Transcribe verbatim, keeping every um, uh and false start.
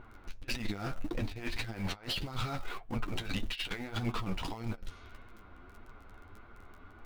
Billiger, enthält keinen Weichmacher und unterliegt strengeren Kontrollen